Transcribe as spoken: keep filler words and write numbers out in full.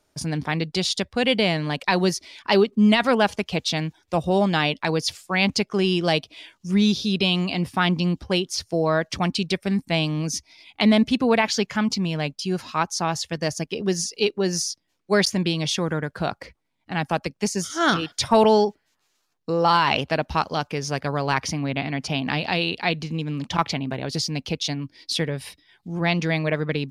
and then find a dish to put it in. Like I was, I would never left the kitchen the whole night. I was frantically like reheating and finding plates for twenty different things. And then people would actually come to me like, do you have hot sauce for this? Like it was, it was worse than being a short order cook. And I thought that this is huh. a total lie that a potluck is like a relaxing way to entertain. I, I, I didn't even talk to anybody. I was just in the kitchen sort of rendering what everybody